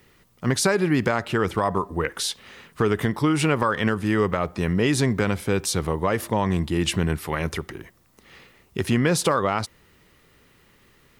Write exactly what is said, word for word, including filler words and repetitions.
I'm excited to be back here with Robert Wicks for the conclusion of our interview about the amazing benefits of a lifelong engagement in philanthropy. If you missed our last